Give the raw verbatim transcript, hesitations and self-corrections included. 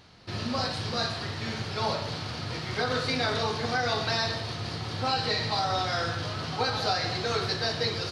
Much, much reduced noise. If you've ever seen our little Camaro Man project car on our website, you notice that that thing's a